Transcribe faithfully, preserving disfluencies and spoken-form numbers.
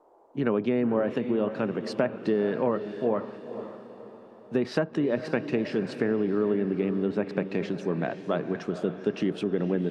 you know, a game where I think we all kind of expected, or or they set the expectations fairly early in the game, and those expectations were met, right? Which was that the Chiefs were going to win the